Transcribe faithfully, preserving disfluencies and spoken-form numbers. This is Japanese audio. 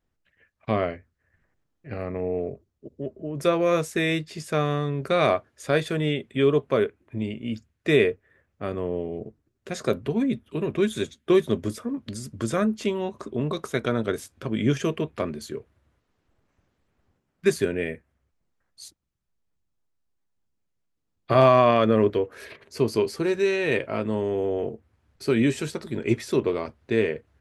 はい。あの、お小沢誠一さんが最初にヨーロッパに行って、あの、確かドイツ、ドイツで、ドイツのブザン、ブザンチン音楽音楽祭かなんかです。多分優勝を取ったんですよ。ですよね。ああ、なるほど。そうそう。それで、あの、そう優勝した時のエピソードがあって、